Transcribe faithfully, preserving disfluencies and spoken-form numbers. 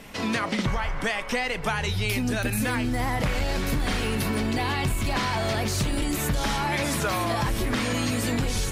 And I'll be right back at it by the end of the night. That airplane in the night sky like shooting stars. I can really use a wish.